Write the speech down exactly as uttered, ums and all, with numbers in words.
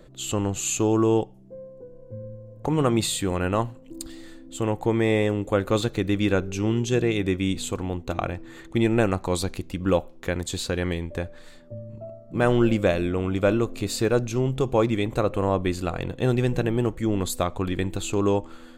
sono solo come una missione, no? Sono come un qualcosa che devi raggiungere e devi sormontare. Quindi non è una cosa che ti blocca necessariamente, ma è un livello, un livello che se raggiunto poi diventa la tua nuova baseline e non diventa nemmeno più un ostacolo, diventa solo